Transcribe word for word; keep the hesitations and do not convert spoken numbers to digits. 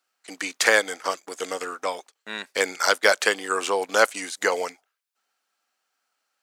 can be ten and hunt with another adult. Mm. And I've got ten years old nephews going.